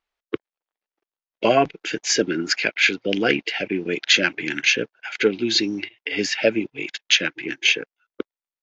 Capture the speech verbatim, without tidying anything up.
Bob Fitzsimmons captured the light heavyweight championship after losing his heavyweight championship.